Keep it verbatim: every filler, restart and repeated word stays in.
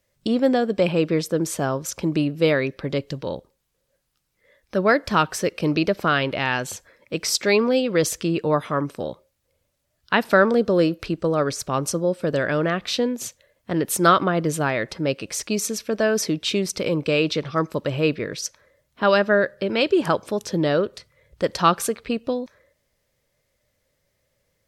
even though the behaviors themselves can be very predictable. The word toxic can be defined as extremely risky or harmful. I firmly believe people are responsible for their own actions, and it's not my desire to make excuses for those who choose to engage in harmful behaviors. However, it may be helpful to note that toxic people